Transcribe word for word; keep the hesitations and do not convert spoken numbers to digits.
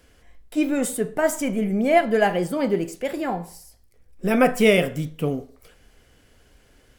qui veut se passer des lumières de la raison et de l'expérience. La matière, dit-on.